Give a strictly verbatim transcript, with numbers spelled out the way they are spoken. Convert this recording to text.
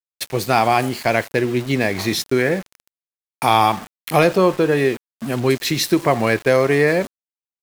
poznávání charakterů lidí neexistuje. A, ale to tedy je můj přístup a moje teorie.